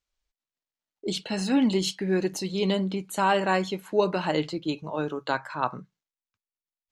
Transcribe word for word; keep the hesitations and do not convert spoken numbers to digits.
Ich persönlich gehöre zu jenen, die zahlreiche Vorbehalte gegen Eurodac haben.